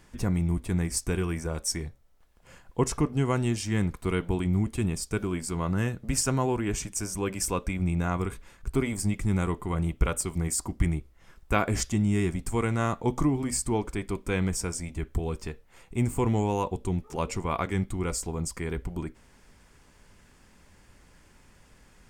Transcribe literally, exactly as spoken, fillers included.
obeťami nútenej sterilizácie. Odškodňovanie žien, ktoré boli nútene sterilizované, by sa malo riešiť cez legislatívny návrh, ktorý vznikne na rokovaní pracovnej skupiny. Tá ešte nie je vytvorená, okrúhly stôl k tejto téme sa zíde po lete. Informovala o tom tlačová agentúra Slovenskej republiky.